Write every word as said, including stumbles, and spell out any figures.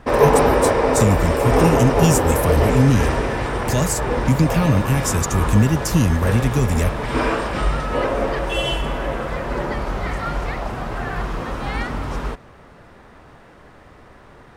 Experts, so you can quickly and easily find what you need. Plus, you can count on access to a committed team ready to go the extra.